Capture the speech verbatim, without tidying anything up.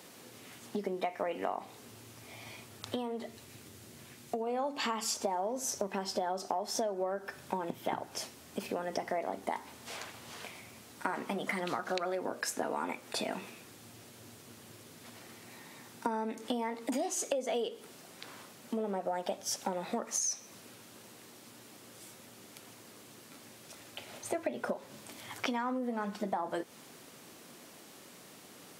you can decorate it all. And oil pastels or pastels also work on felt if you want to decorate it like that. Um, any kind of marker really works though on it too. Um, and this is a one of my blankets on a horse. So they're pretty cool. Okay, now I'm moving on to the bell boot.